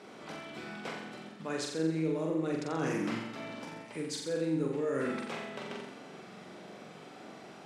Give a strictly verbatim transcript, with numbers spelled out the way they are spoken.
by spending a lot of my time in spreading the word